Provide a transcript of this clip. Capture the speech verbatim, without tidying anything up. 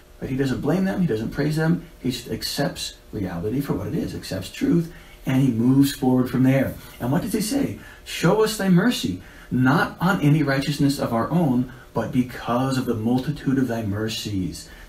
But he doesn't blame them. He doesn't praise them. He just accepts reality for what it is, accepts truth, and he moves forward from there. And what does he say? Show us thy mercy, not on any righteousness of our own, but because of the multitude of thy mercies.